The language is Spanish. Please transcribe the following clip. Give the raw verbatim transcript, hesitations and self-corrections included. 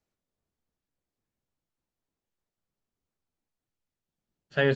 O sea, yo